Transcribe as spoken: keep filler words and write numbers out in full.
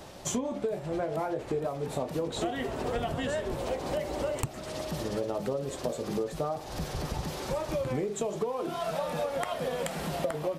Σούτε μεγάλη ευκαιρία Μίτσος να διώξει. Ο Βεναντώνης πάσα την μπροστά. Μίτσος γκολ. Το γκολ